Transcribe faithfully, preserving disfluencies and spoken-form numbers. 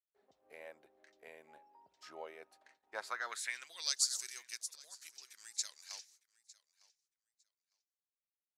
and enjoy it. Yes, like I was saying, the more likes this video gets, the more people it can reach out and help.